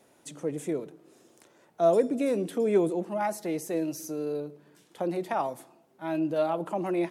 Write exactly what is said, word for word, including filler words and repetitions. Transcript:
security field. Uh, we began to use OpenResty since uh, twenty twelve, and uh, our company